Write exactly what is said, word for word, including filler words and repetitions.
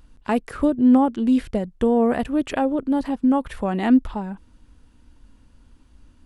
I could not leave that door at which I would not have knocked for an empire.